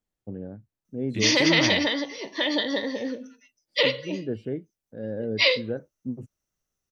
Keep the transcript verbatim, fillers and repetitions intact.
Onu ya. Neydi o? Çizgi mi? Çizgi mi desek? Eee, evet güzel.